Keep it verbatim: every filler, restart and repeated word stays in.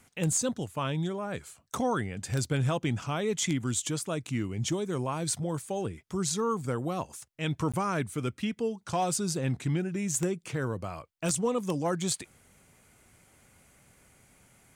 and simplifying your life. Corient has been helping high achievers just like you enjoy their lives more fully, preserve their wealth, and provide for the people, causes, and communities they care about. As one of the largest